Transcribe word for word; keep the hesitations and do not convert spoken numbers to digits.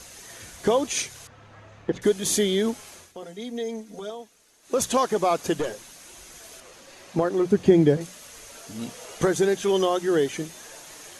Coach, it's good to see you on an evening. Well, let's talk about today. Martin Luther King Day, mm-hmm. presidential inauguration.